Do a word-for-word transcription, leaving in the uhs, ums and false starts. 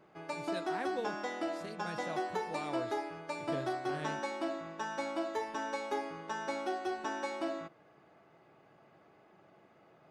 He said, I will save myself a couple hours because I...